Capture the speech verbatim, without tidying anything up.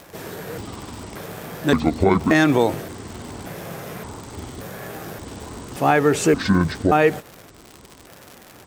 Anvil. Five or six inch pipe.